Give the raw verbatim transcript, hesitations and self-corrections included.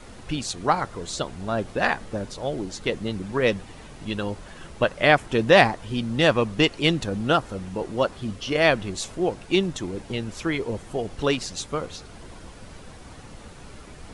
piece of rock or something like that. That's always getting into bread, you know. But after that, he never bit into nothing but what he jabbed his fork into it in three or four places first.